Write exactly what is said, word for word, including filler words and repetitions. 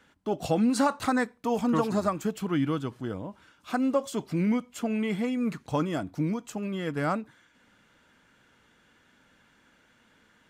또 검사 탄핵도 헌정사상 그렇습니다. 최초로 이루어졌고요. 한덕수 국무총리 해임 건의안, 국무총리에 대한